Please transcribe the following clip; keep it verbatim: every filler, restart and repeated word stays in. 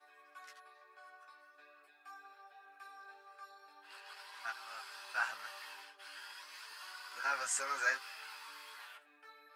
فاهمك. لا بس انا زعلت